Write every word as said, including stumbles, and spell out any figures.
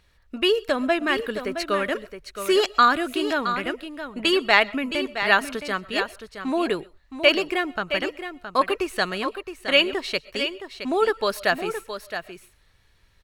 B తొంభై మార్కులు తెచ్చుకోవడం, సి ఆరోగ్యంగా ఉండడం, డి బ్యాడ్మింటన్ రాష్ట్ర ఛాంపియన్, మూడు టెలిగ్రామ్ పంపడం, ఒకటి సమయం, రెండు శక్తి, మూడు పోస్టాఫీస్.